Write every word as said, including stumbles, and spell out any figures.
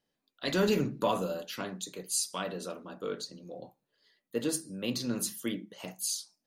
I don't even bother trying to get spiders out of my boats anymore. They're just maintenance-free pets.